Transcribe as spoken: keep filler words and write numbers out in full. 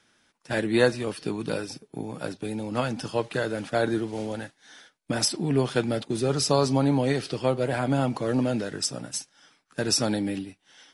تربیت یافته بود از او از بین اونها انتخاب کردن فردی رو به عنوان مسئول و خدمتگزار سازمانی. مایه افتخار برای همه همکاران من در رسانه است، در رسانه ملی.